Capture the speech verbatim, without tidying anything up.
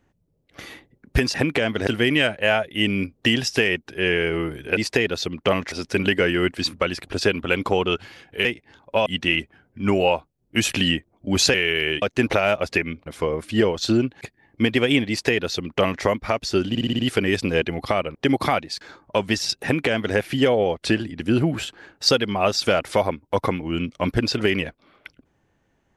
Pence, han gerne vil have. Pennsylvania er en delstat øh, af de stater, som Donald Trump, den ligger jo, hvis vi bare lige skal placere den på landkortet, øh, og i det nordøstlige U S A, og den plejer at stemme for fire år siden. Men det var en af de stater, som Donald Trump hapsede lige, lige for næsen af demokraterne. Demokratisk. Og hvis han gerne vil have fire år til i Det Hvide Hus, så er det meget svært for ham at komme uden om Pennsylvania.